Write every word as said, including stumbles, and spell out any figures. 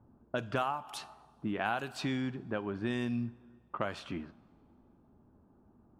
Adopt the attitude that was in Christ Jesus.